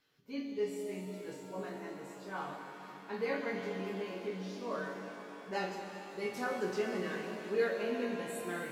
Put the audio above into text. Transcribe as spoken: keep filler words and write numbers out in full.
did this thing to this woman and this child, and they're going to be making sure that they tell the Gemini, we are ending this marriage.